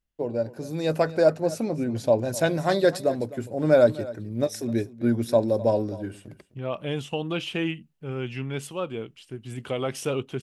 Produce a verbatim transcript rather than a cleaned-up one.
Orada yani kızının yatakta yatması mı duygusal? Yani sen hangi açıdan bakıyorsun? Onu merak ettim. Nasıl bir duygusallığa bağlı diyorsun? Ya en sonda şey e, cümlesi var ya, işte bizi galaksiler ötesi